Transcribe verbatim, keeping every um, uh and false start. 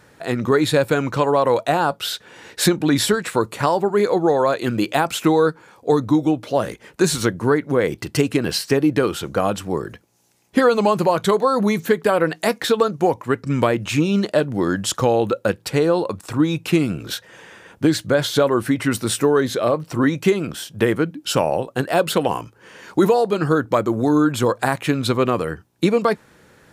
and Grace F M Colorado apps, simply search for Calvary Aurora in the App Store or Google Play. This is a great way to take in a steady dose of God's Word. Here in the month of October, we've picked out an excellent book written by Gene Edwards called A Tale of Three Kings. This bestseller features the stories of three kings, David, Saul, and Absalom. We've all been hurt by the words or actions of another, even by